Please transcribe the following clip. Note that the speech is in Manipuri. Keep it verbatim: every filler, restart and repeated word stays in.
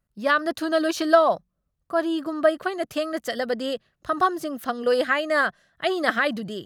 ꯌꯥꯝꯅ ꯊꯨꯅ ꯂꯣꯏꯁꯤꯜꯂꯣ! ꯀꯔꯤꯒꯨꯝꯕ ꯑꯩꯈꯣꯏꯅ ꯊꯦꯡꯅ ꯆꯠꯂꯕꯗꯤ ꯐꯝꯐꯝꯁꯤꯡ ꯐꯪꯂꯣꯏ ꯍꯥꯏꯅ ꯑꯩꯅ ꯍꯥꯏꯗꯨꯗꯤ꯫